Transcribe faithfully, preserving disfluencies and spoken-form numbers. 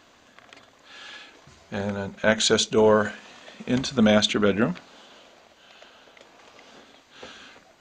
and an access door into the master bedroom.